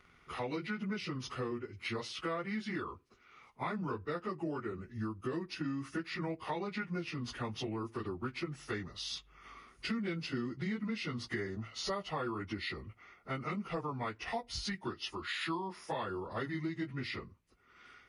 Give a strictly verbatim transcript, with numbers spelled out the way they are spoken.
College admissions code just got easier. I'm Rebecca Gordon, your go-to fictional college admissions counselor for the rich and famous. Tune into The Admissions Game, Satire Edition, and uncover my top secrets for surefire Ivy League admission.